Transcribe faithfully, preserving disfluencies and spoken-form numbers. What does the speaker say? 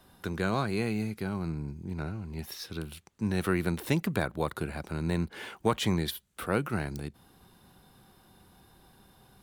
them go, oh, yeah, yeah, go, and, you know, and you sort of never even think about what could happen. And then watching this program, they